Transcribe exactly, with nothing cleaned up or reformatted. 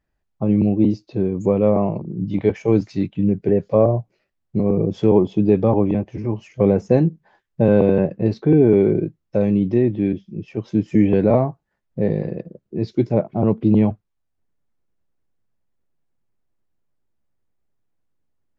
Un humoriste, euh, voilà, dit quelque chose qui, qui ne plaît pas, euh, ce, ce débat revient toujours sur la scène. Euh, est-ce que tu as une idée de, sur ce sujet-là? Euh, Est-ce que tu as une opinion?